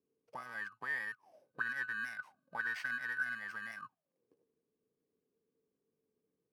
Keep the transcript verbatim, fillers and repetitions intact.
Whereas bear with an open mouth are the same other animals I know.